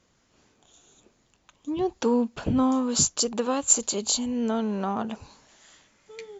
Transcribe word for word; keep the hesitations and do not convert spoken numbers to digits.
ютуб новости двадцать один ноль ноль